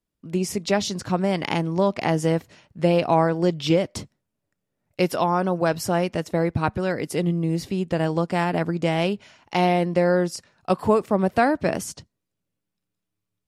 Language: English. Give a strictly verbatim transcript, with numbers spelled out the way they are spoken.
these suggestions come in and look as if they are legit. It's on a website that's very popular. It's in a news feed that I look at every day. And there's a quote from a therapist.